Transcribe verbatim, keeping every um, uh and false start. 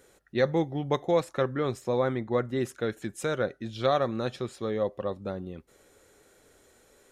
Я был глубоко оскорблен словами гвардейского офицера и с жаром начал свое оправдание.